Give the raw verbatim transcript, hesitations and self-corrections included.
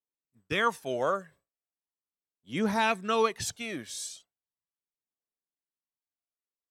Therefore, you have no excuse.